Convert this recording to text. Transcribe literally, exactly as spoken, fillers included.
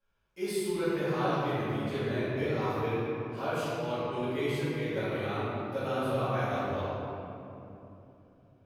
اس صورتحال کے نتیجے میں بالآخر ہرش اور پُلکیشن کے درمیان تنازعہ پیدا ہوا۔